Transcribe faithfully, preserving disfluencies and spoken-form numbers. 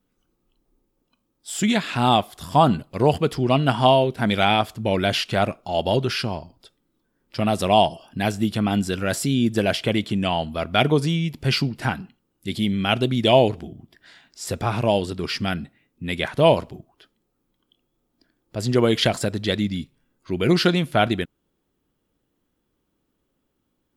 سوی هفت خان رخ به توران نهاد، همی رفت با لشکر آباد و شاد. چون از راه نزدیک منزل رسید، ز لشکر یکی نامور برگزید پشوتن. یکی مرد بیدار بود، سپه راز دشمن نگهدار بود. پس اینجا با یک شخصیت جدیدی روبرو شدیم، فردی به